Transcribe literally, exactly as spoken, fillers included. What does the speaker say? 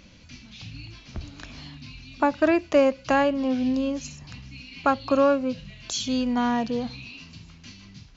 покрытые тайной вниз по крови чинаре